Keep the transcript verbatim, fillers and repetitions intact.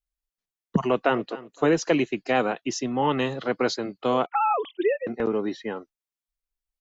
Por lo tanto, fue descalificada y Simone representó a Austria en Eurovisión.